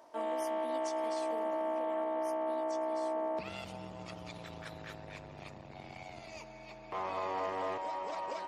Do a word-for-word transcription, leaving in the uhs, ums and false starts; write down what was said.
Vamos beat, cachorro. Vamos beat, cachorro.